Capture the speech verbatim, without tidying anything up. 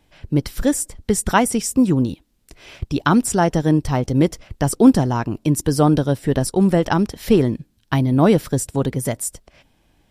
mit Frist bis dreißigsten Juni. Die Amtsleiterin teilte mit, dass Unterlagen, insbesondere für das Umweltamt, fehlen. Eine neue Frist wurde gesetzt.